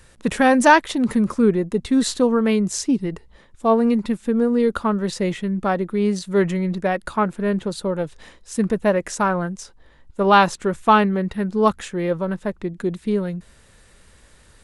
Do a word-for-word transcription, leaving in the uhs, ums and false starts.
The transaction concluded, the two still remained seated, falling into familiar conversation, by degrees verging into that confidential sort of sympathetic silence, the last refinement and luxury of unaffected good feeling.